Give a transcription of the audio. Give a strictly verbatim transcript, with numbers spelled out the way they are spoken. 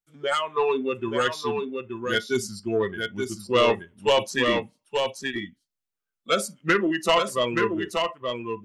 now knowing what direction, now knowing what direction that this is going in, that this is twelve, twelve, twelve teams. Let's remember we talked Let's, about a little remember bit. we talked about a little bit.